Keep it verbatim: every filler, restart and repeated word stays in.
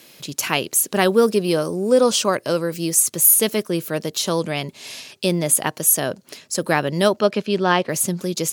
types, but I will give you a little short overview specifically for the children in this episode. So grab a notebook if you'd like, or simply just